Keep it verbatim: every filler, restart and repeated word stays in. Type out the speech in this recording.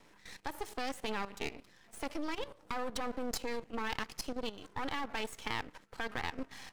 That's the first thing I would do. Secondly, I will jump into my activity on our Basecamp program.